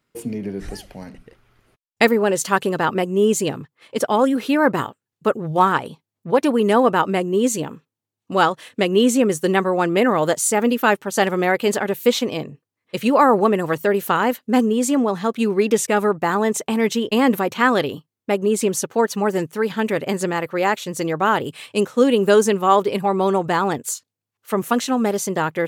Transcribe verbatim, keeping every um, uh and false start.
needed at this point. Everyone is talking about magnesium. It's all you hear about. But why? What do we know about magnesium? Well, magnesium is the number one mineral that seventy-five percent of Americans are deficient in. If you are a woman over thirty-five, magnesium will help you rediscover balance, energy, and vitality. Magnesium supports more than three hundred enzymatic reactions in your body, including those involved in hormonal balance. From functional medicine doctor